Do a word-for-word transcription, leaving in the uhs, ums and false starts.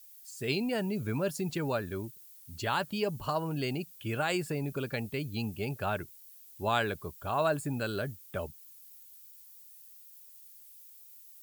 సైన్యాన్ని విమర్శించేవాళ్ళు జాతీయ భావం లేని కిరాయి సైనికుల కంటే ఇంకేం కారు. వాళ్లకు కావలసిందల్లా డబ్బు.